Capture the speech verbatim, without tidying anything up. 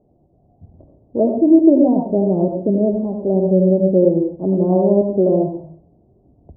Wedyn i fynd adre nawr cyn i'r rhaglen fynd yn fyw am naw o'r gloch.